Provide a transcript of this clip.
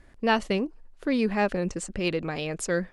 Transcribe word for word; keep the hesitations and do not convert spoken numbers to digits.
Nothing, for you have anticipated my answer.